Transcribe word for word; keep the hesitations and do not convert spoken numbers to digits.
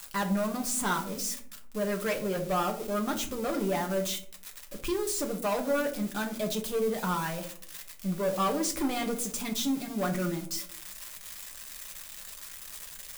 abnormal size, whether greatly above or much below the average, appeals to the vulgar and uneducated eye and will always command its attention and wonderment.